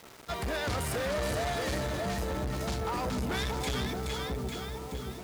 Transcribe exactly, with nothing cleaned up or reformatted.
Can I say I'll make